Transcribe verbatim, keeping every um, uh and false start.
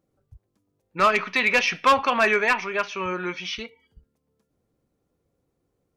Non, écoutez les gars, je suis pas encore maillot vert, je regarde sur le fichier.